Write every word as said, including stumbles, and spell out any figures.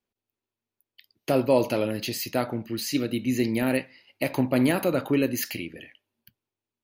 Talvolta la necessità compulsiva di disegnare è accompagnata da quella di scrivere.